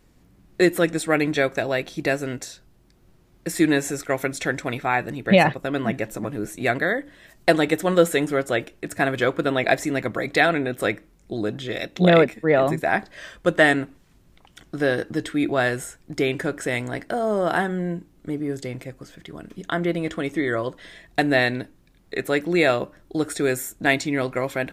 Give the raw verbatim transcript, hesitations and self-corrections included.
it's like this running joke that like he doesn't, as soon as his girlfriend's turned twenty-five, then he breaks yeah. up with them and like gets someone who's younger. And like it's one of those things where it's like it's kind of a joke, but then like I've seen like a breakdown and it's like legit. Like, no, it's real. It's exact. But then the the tweet was Dane Cook saying like, oh, I'm maybe it was Dane Cook was fifty-one. I'm dating a twenty-three year old, and then it's like Leo looks to his nineteen year old girlfriend.